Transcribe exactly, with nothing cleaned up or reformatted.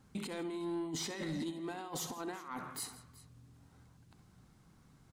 من شر ما صنعت